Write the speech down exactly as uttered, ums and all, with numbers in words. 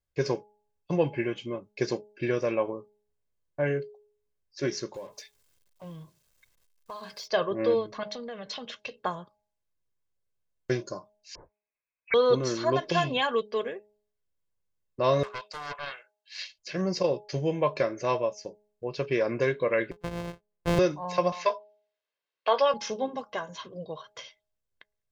계속 한 번 빌려주면 계속 빌려달라고 할 수 있을 것 같아. 응. 아, 진짜 로또 음, 당첨되면 참 좋겠다. 그러니까 너 오늘 사는 로또 편이야, 로또를? 나는 살면서 두 번밖에 안 사봤어. 어차피 안 될 걸 알기. 너는 어, 사봤어? 나도 한 두 번밖에 안 사본 것 같아.